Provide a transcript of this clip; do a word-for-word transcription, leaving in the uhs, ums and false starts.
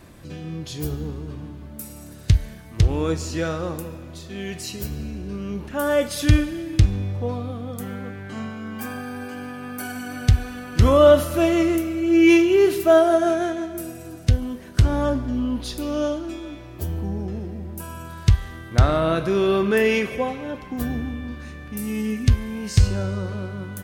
着莫笑痴情太痴狂，若非一番寒彻骨，哪得梅花扑鼻香。